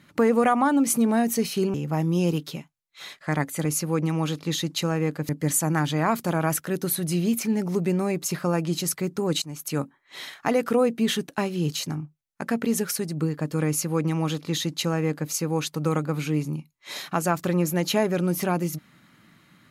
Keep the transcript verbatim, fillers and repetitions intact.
По его романам снимаются фильмы и в Америке. Характера сегодня может лишить человека персонажей автора раскрыту с удивительной глубиной и психологической точностью. Олег Рой пишет о вечном, о капризах судьбы, которая сегодня может лишить человека всего, что дорого в жизни, а завтра невзначай вернуть радость.